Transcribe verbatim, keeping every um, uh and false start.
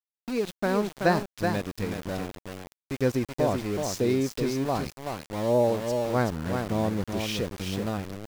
He had found that to meditate about, because he thought he had saved his life while all its glamour had gone with the ship in the night.